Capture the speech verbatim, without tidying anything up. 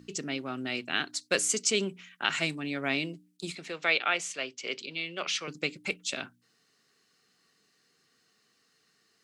reader may well know that, but sitting at home on your own, you can feel very isolated. You know, you're not sure of the bigger picture.